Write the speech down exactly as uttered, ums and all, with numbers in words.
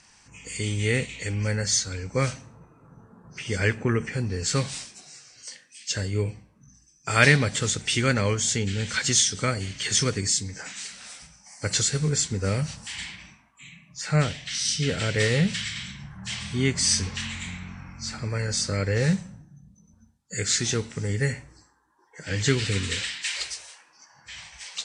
A의 엔 마이너스 알과 B R꼴로 표현돼서 자, 요 R에 맞춰서 B가 나올 수 있는 가지수가 이 개수가 되겠습니다. 맞춰서 해보겠습니다. 사 씨 알에 이 엑스 사 마이너스 알에 X제곱분의 일에 R제곱 되겠네요.